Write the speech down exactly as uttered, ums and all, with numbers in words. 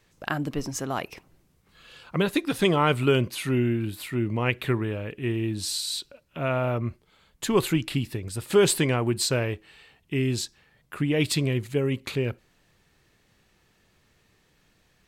and the business alike? I mean, I think the thing I've learned through through my career is um, two or three key things. The first thing I would say is creating a very clear